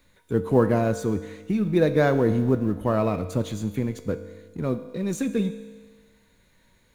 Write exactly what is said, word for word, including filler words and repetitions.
their core guys. So he would be that guy where he wouldn't require a lot of touches in Phoenix. But, you know, and the same thing,